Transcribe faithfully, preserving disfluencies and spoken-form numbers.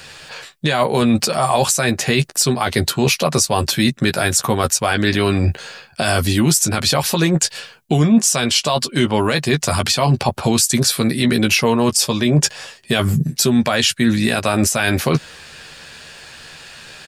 Ja, und äh, auch sein Take zum Agenturstart, das war ein Tweet mit eins Komma zwei Millionen äh, Views, den habe ich auch verlinkt. Und sein Start über Reddit, da habe ich auch ein paar Postings von ihm in den Shownotes verlinkt. Ja, zum Beispiel, wie er dann sein Voll